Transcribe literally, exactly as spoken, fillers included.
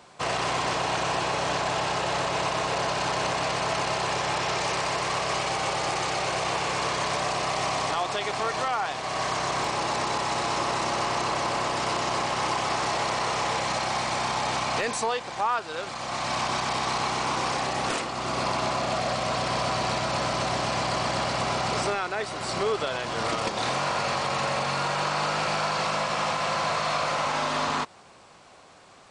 Now we'll take it for a drive. Insulate the positive. Listen how nice and smooth that engine runs.